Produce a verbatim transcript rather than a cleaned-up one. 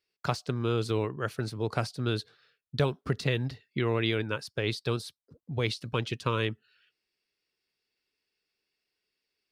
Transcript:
customers or referenceable customers, don't pretend you're already in that space. Don't waste a bunch of time